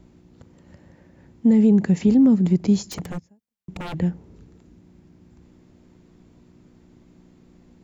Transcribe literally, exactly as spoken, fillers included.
новинка фильмов две тысячи двадцатого года